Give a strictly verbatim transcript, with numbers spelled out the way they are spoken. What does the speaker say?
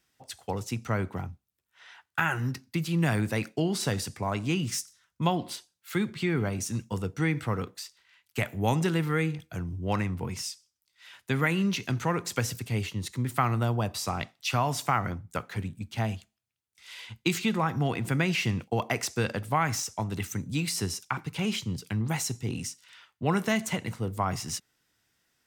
quality programme. And did you know they also supply yeast, malt, fruit purees and other brewing products? Get one delivery and one invoice. The range and product specifications can be found on their website, charles farren dot co dot uk. If you'd like more information or expert advice on the different uses, applications and recipes, one of their technical advisors